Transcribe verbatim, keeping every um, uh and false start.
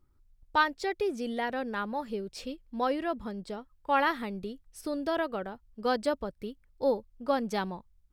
ପାଞ୍ଚଟି ଜିଲ୍ଲାର ନାମ ହେଉଛି ମୟୂରଭଞ୍ଜ, କଳାହାଣ୍ଡି, ସୁନ୍ଦରଗଡ଼, ଗଜପତି ଓ ଗଞ୍ଜାମ ।